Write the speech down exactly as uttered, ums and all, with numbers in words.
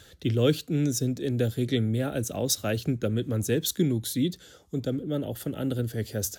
Die Leuchten sind in der Regel mehr als ausreichend, damit man selbst genug sieht und damit man auch von anderen Verkehrsteilnehmern